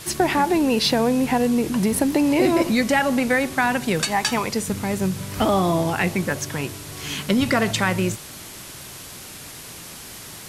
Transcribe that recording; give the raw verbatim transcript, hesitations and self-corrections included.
Thanks for having me, showing me how to do something new. Your dad will be very proud of you. Yeah, I can't wait to surprise him. Oh, I think that's great. And you've got to try these.